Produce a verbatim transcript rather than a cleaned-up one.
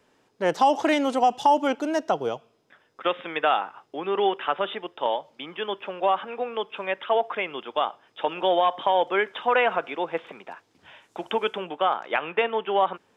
네, 타오 크레인 노조가 파업을 끝냈다고요? 그렇습니다. 오늘 오후 다섯 시부터 민주노총과 한국노총의 타워 크레인 노조가 점거와 파업을 철회하기로 했습니다. 국토교통부가 양대 노조와 함께